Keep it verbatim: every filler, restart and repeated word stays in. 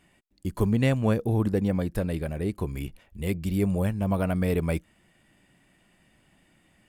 ikũmi na ĩmwe ũhũrithania maita na igana rĩa ikũmi nĩ ngiri ĩmwe na magana merĩ ma